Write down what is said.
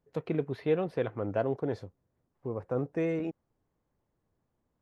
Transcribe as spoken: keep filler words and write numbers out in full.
Estos que le pusieron se las mandaron con eso. Fue bastante